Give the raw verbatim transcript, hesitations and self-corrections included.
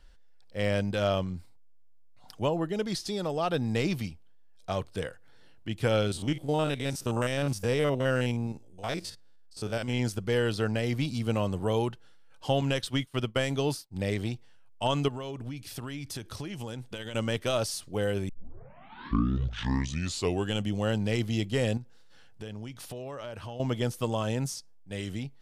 And, um, well, we're going to be seeing a lot of Navy out there because week one against the Rams, they are wearing white. So that means the Bears are Navy, even on the road. Home next week for the Bengals, Navy. On the road week three to Cleveland, they're going to make us wear the jerseys. So we're going to be wearing Navy again. Then week four at home against the Lions, Navy.